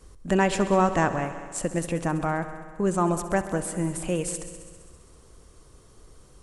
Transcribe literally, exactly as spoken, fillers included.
"Then I shall go out that way," said Mister Dunbar, who was almost breathless in his haste.